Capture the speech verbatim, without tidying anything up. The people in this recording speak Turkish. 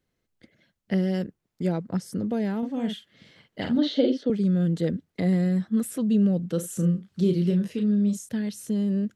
Eee, ya, aslında bayağı var. Eee, ama şey sorayım önce, eee, nasıl bir moddasın? Gerilim filmi mi istersin?